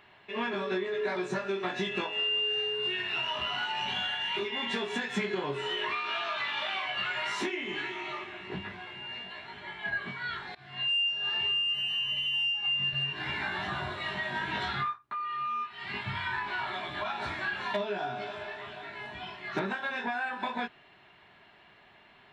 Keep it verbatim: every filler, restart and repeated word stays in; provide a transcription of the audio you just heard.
donde viene cabezando el machito. Y muchos éxitos. Sí. Hola. Tratando de cuadrar un poco el